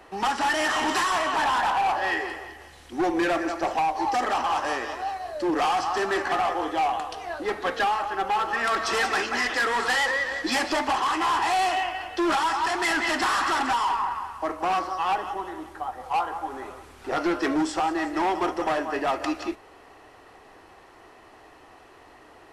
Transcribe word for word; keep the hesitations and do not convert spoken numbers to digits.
मज़ारे खुदा पर आ रहा है, वो मेरा मुस्तफा उतर रहा है, तू रास्ते में खड़ा हो जा। ये पचास नमाजें और छह महीने के रोजे ये तो बहाना है, तू रास्ते में इल्तिजा करना। और बाज आरिफों ने लिखा है, आरिफों ने, कि हजरत मूसा ने नौ मरतबा इल्तिजा की थी।